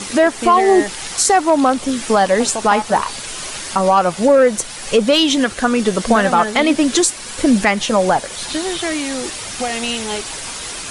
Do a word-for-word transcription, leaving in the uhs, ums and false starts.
There followed several monthly letters like that. A lot of words, evasion of coming to the point about anything, just conventional letters. Just to show you what I mean, like,